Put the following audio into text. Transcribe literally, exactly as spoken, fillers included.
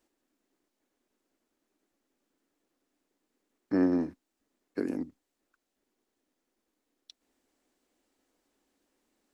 Mm, qué bien.